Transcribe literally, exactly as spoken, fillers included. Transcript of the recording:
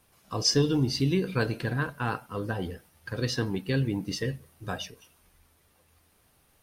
El seu domicili radicarà a Aldaia, carrer Sant Miquel vint-i-set, baixos.